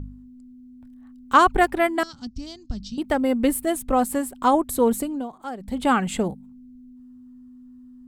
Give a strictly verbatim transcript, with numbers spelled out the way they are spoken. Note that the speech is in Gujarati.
આ પ્રકરણના અધ્યયન પછી તમે બિઝનેસ પ્રોસેસ આઉટસોર્સિંગનો અર્થ જાણશો.